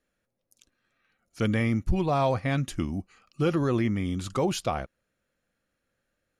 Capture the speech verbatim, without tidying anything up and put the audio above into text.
The name Pulau Hantu literally means "ghost island".